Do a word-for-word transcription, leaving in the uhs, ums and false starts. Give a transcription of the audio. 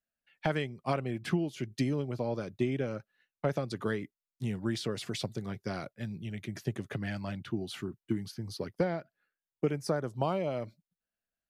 having automated tools for dealing with all that data, Python's a great, you know, resource for something like that. And, you know, you can think of command line tools for doing things like that. But inside of Maya,